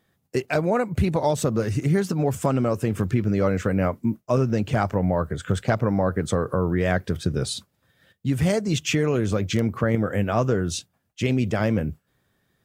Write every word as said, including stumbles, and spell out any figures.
I want people also, but here's the more fundamental thing for people in the audience right now, other than capital markets, because capital markets are, are reactive to this. You've had these cheerleaders like Jim Cramer and others, Jamie Dimon,